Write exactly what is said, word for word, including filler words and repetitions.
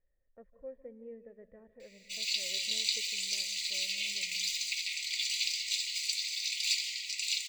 Of course I knew that the daughter of an Eka was no fitting match for a nobleman.